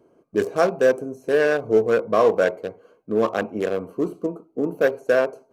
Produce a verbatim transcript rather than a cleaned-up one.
Deshalb werden sehr hohe Bauwerke nur an ihrem Fußpunkt unversehrt